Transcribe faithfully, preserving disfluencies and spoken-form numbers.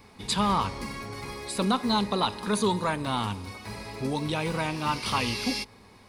ชาติสำนักงานปลัดกระทรวงแรงงานห่วงใยแรงงานไทยทุก